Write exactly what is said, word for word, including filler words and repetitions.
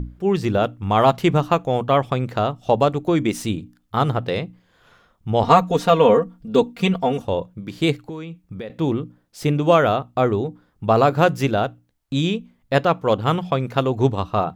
পুৰ জিলাত মাৰাঠী ভাষা কওঁতাৰ সংখ্যা সবাতোকৈ বেছি, আনহাতে মহাকোশালৰ দক্ষিণ অংশ, বিশেষকৈ বেতুল, চিন্দৱাৰা আৰু বালাঘাট জিলাত ই এটা প্ৰধান সংখ্যালঘু ভাষা।